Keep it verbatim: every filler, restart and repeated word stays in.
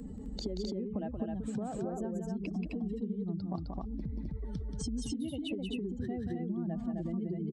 qui a vécu pour la première fois au hasard physique en février deux mille vingt-trois. Si vous suivez l'actualité de près ou de loin à la fin de l'année